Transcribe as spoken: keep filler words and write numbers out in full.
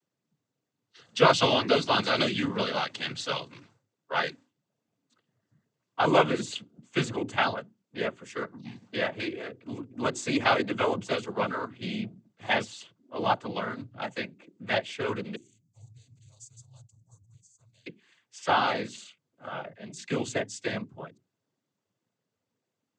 Josh, along those lines, I know you really like Cam Seldon, right? I love his physical talent. Yeah, for sure. Yeah, he, let's see how he develops as a runner. He has a lot to learn. I think that showed him size uh, and skill set standpoint.